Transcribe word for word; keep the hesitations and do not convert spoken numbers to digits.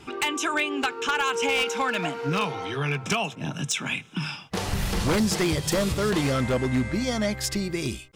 entering the karate tournament. No, you're an adult. Yeah, that's right. Wednesday at ten thirty on W B N X T V.